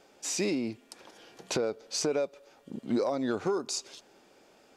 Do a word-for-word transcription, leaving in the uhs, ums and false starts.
C to set up on your Hertz